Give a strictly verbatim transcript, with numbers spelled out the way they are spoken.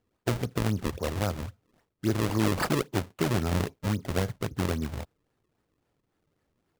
completamente cuadrado y el reloj obtuvo una encoberta piramidal.